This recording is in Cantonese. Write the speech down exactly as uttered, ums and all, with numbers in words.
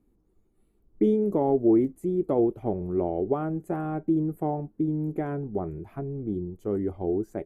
邊個會知道銅鑼灣渣甸坊邊間雲吞麵最好食